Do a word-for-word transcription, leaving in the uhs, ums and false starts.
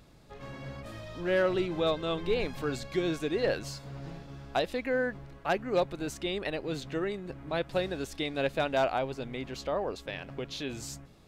rarely well-known game for as good as it is. I figured I grew up with this game, and it was during my playing of this game that I found out I was a major Star Wars fan, which is